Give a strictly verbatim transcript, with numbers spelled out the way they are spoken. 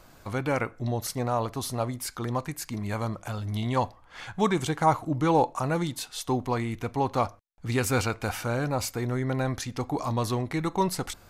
Weather umocněná letos navíc klimatickým jevem El Niño. Vody v řekách ubylo a navíc stoupla její teplota. V jezeře Tefé na stejnojmenném přítoku Amazonky dokonce